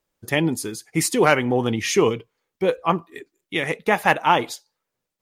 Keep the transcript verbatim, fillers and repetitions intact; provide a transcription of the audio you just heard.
attendances. He's still having more than he should, but I'm yeah, Gaff had eight.